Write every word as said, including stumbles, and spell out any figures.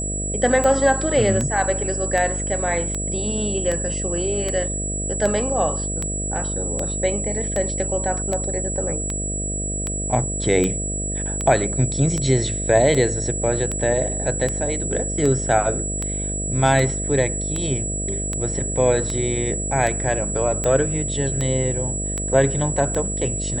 E também gosto de natureza, Uhum. sabe? Aqueles lugares que é mais trilha, cachoeira. Eu também gosto. Acho, acho bem interessante ter contato com natureza também. Ok. Olha, com quinze dias de férias, você pode até, até sair do Brasil, sabe? Mas por aqui, você pode. Ai, caramba, eu adoro o Rio de Janeiro. Claro que não tá tão quente, né?